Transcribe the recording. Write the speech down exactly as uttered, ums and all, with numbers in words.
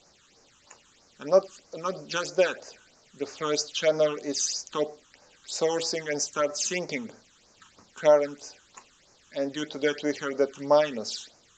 And not, not just that, the first channel is stop sourcing and start sinking current, and due to that we have that minus